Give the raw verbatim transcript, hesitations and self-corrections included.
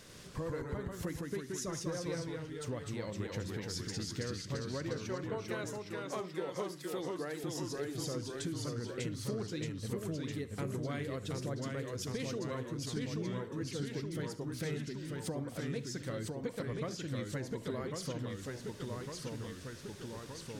Proto Freak Freak Psychedelia. It's right here on the Retro sixties Garage Punk Radio Show podcast. I'm your host, Phil Gray. This is episode two hundred fourteen. And before we get underway, I'd just like to make a special welcome to a new Retro Facebook fan from Mexico. Picked up a bunch of new Facebook likes from Facebook likes from Facebook likes from